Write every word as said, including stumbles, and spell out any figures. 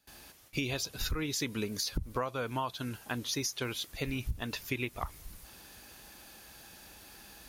He has three siblings, brother Martin and sisters Penny and Philippa.